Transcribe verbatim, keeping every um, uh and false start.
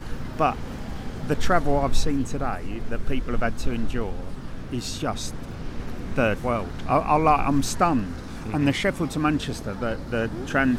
But the travel I've seen today that people have had to endure is just third world. I, I, I'm stunned. Mm-hmm. And the Sheffield to Manchester, the, the trans